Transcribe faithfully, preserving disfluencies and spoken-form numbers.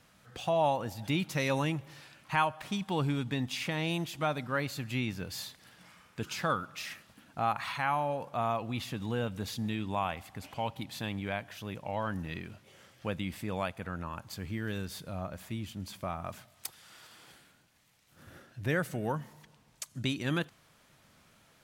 Paul is detailing how people who have been changed by the grace of Jesus, the church, uh, how uh, we should live this new life. Because Paul keeps saying you actually are new, whether you feel like it or not. So here is uh, Ephesians five. Therefore, be imitators